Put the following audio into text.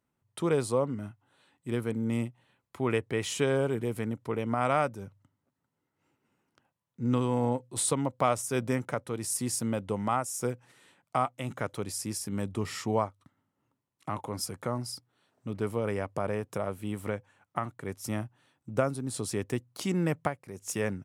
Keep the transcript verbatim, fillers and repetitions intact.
tous les hommes. Il est venu pour les pécheurs, il est venu pour les malades. Nous sommes passés d'un catholicisme de masse à un catholicisme de choix. En conséquence, nous devons réapparaître à vivre en chrétien dans une société qui n'est pas chrétienne.